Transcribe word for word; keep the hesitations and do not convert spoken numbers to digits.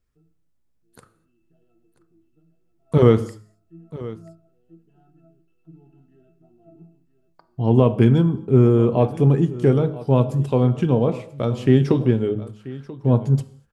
Evet. Evet. Valla benim e, aklıma ilk gelen Quentin Tarantino var. Ben şeyi çok beğenirim.